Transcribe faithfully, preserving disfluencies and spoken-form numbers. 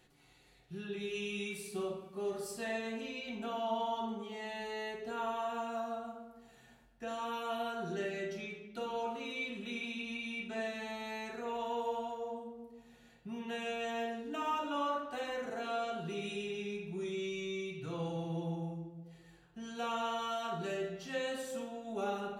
Li soccorsei non nieta, dall'Egitto li liberò, nella lor terra li guidò, la legge sua